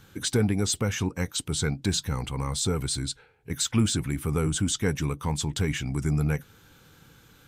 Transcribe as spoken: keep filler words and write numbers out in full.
extending a special X percent discount on our services exclusively for those who schedule a consultation within the next